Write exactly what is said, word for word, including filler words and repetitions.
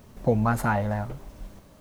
ผมมาสายอีกแล้ว